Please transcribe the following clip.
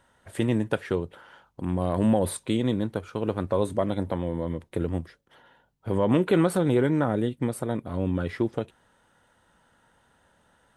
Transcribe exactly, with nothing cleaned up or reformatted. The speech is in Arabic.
عارفين ان انت في شغل. هم هم واثقين ان انت في شغل، فانت غصب عنك انت ما, ما ما بتكلمهمش. فممكن مثلا يرن عليك مثلا او ما يشوفك